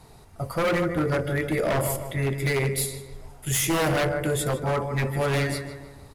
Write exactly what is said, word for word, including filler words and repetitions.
According to the Treaty of Tilsit, Prussia had to support Napoleon's